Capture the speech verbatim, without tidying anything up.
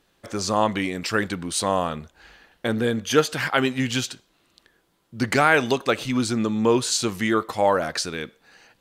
the zombie in Train to Busan. And then just, I mean, you just, the guy looked like he was in the most severe car accident.